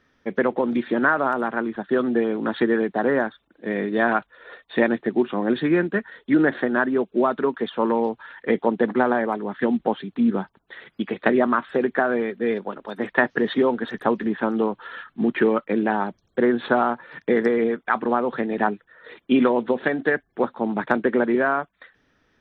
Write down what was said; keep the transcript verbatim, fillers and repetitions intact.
eh, pero condicionada a la realización de una serie de tareas, eh, ya sea en este curso o en el siguiente, y un escenario cuatro que solo eh, contempla la evaluación positiva y que estaría más cerca de, de, bueno, pues de esta expresión que se está utilizando mucho en la prensa eh, de aprobado general. Y los docentes, pues con bastante claridad,